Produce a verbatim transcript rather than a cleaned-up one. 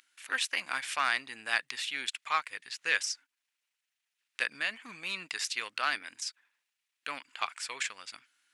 First thing I find in that disused pocket is this: that men who mean to steal diamonds don't talk socialism.